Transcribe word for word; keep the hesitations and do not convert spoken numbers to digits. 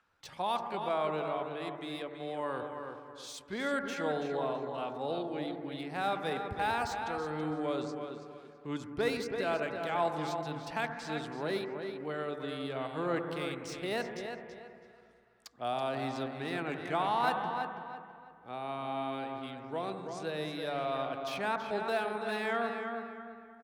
talk about it on maybe a more spiritual uh, level. We we have a pastor who was who's based out of Galveston, Texas, right where the uh, hurricanes hit. Uh, he's a man of God. Uh, he runs a, uh, a chapel down there.